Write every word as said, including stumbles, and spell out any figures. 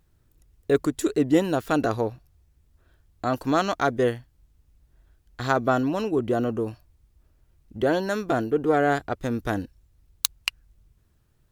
Ekutu ebien na fa da hɔ. Ankoma no aber. Ahabammono wɔ dua no do. Dua no ne mban dodow ara apempan.